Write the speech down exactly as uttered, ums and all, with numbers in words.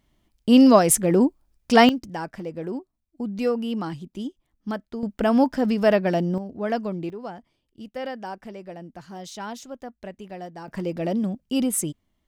ಇನ್ವಾಯ್ಸ್‌ಗಳು, client ದಾಖಲೆಗಳು, ಉದ್ಯೋಗಿ ಮಾಹಿತಿ ಮತ್ತು ಪ್ರಮುಖ ವಿವರಗಳನ್ನು ಒಳಗೊಂಡಿರುವ ಇತರ ದಾಖಲೆಗಳಂತಹ ಶಾಶ್ವತ ಪ್ರತಿಗಳ ದಾಖಲೆಗಳನ್ನು ಇರಿಸಿ.